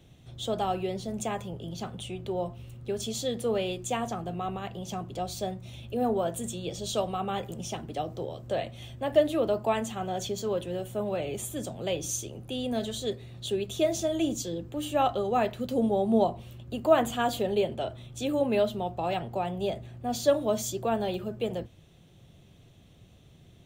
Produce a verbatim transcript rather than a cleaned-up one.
受到原生家庭影响居多，尤其是作为家长的妈妈影响比较深，因为我自己也是受妈妈影响比较多。对，那根据我的观察呢，其实我觉得分为四种类型。第一呢，就是属于天生丽质，不需要额外涂涂抹抹，一贯擦全脸的，几乎没有什么保养观念，那生活习惯呢也会变得